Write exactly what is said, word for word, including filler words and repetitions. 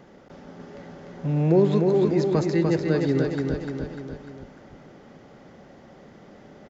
Музыку из последних новинок.